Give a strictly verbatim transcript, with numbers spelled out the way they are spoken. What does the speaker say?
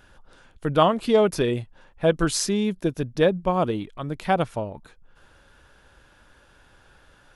For Don Quixote had perceived that the dead body on the catafalque